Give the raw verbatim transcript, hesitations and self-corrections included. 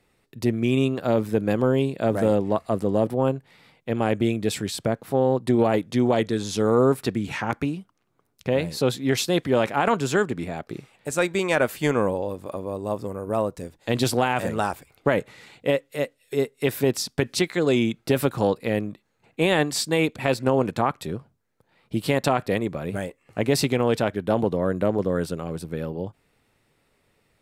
demeaning of the memory of right. the of the loved one? Am I being disrespectful? Do I do I deserve to be happy? Okay, right. So you're Snape. You're like, I don't deserve to be happy. It's like being at a funeral of, of a loved one or relative and just laughing, and laughing. Right. It, it, it, if it's particularly difficult, and and Snape has no one to talk to, he can't talk to anybody. Right. I guess he can only talk to Dumbledore, and Dumbledore isn't always available.